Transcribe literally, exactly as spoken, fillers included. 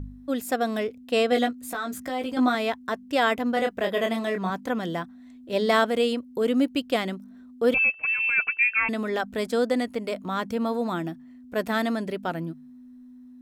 ഉത്സവങ്ങൾ കേവലം സാംസ്കാരികമായ അത്യാഡംബര പ്രകടനങ്ങൾ മാത്രമല്ല, എല്ലാവരെയും ഒരുമിപ്പിക്കാനും ഒരുമിക്കാനുമുള്ള പ്രചോദനത്തിന്റെ മാധ്യമവുമാണ് പ്രധാനമന്ത്രി പറഞ്ഞു.